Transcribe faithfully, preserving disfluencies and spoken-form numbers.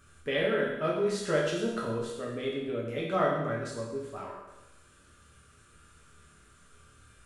Bare and ugly stretches of coast are made into a gay garden by this lovely flower.